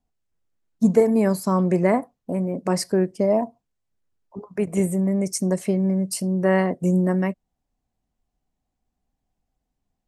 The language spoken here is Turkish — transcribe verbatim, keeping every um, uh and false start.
Gidemiyorsan bile yani başka ülkeye onu bir dizinin içinde, filmin içinde dinlemek